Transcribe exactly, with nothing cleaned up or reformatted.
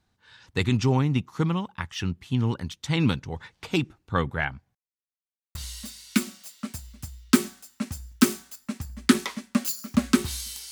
They can join the Criminal Action Penal Entertainment, or CAPE, program.